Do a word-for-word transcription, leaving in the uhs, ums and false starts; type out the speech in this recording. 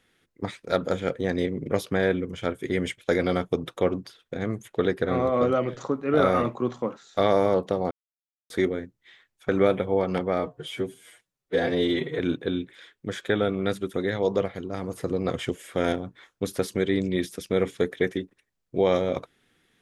مح- ابقى شا... يعني راس مال ومش عارف ايه، مش محتاج ان انا اخد كارد، فاهم في كل الكلام ده. ف اه لا، ما تاخد ابعد عن اه الكروت خالص. اه طبعا مصيبة يعني. فالبقى اللي هو انا بقى بشوف يعني ال- المشكلة اللي الناس بتواجهها واقدر احلها، مثلا اشوف آه، مستثمرين يستثمروا في فكرتي،